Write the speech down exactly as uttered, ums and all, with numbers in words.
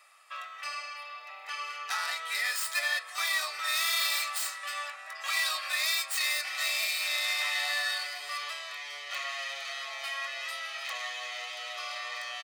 I guess that we'll meet, we'll meet in the end.